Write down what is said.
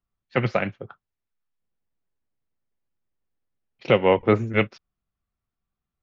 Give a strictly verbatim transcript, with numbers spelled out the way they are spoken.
Ich glaube, das ist einfach. Ich glaube auch, das ist jetzt.